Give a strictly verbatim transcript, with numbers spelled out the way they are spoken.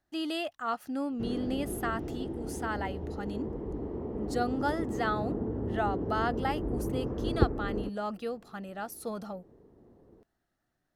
जेटलीले आफ्नो मिल्ने साथी उषालाई भनिन्, जङ्गल जाऔँ र बाघलाई उसले किन पानी लग्यो भनेर सोधौँ।